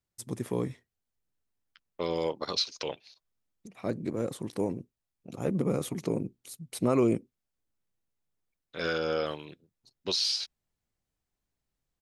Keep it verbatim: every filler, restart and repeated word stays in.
سبوتيفاي. اه، بهاء سلطان. الحاج بقى سلطان. بحب بقى سلطان، بس بسمع له ايه؟ آم، بص،